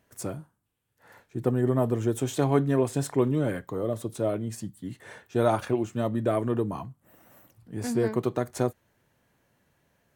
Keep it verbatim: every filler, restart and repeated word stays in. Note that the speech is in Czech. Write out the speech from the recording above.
chce, že tam někdo nadržuje, což se hodně vlastně skloňuje jako, jo, na sociálních sítích, že Ráchel už měla být dávno doma. Jestli mm-hmm. jako to tak chce.